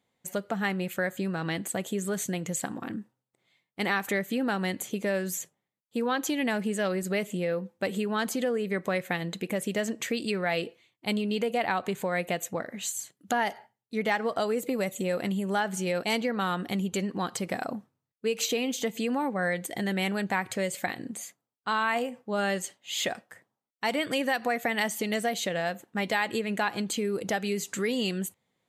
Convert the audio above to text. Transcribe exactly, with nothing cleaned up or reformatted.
look behind me for a few moments like he's listening to someone. And after a few moments, he goes, he wants you to know he's always with you, but he wants you to leave your boyfriend because he doesn't treat you right and you need to get out before it gets worse. But your dad will always be with you and he loves you and your mom and he didn't want to go. We exchanged a few more words and the man went back to his friends. I was shook. I didn't leave that boyfriend as soon as I should have. My dad even got into W's dreams